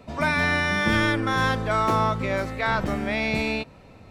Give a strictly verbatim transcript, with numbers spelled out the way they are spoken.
Blind, my dog has got the mane.